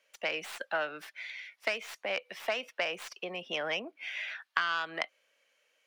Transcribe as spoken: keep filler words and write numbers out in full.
space of faith faith-based inner healing. Um,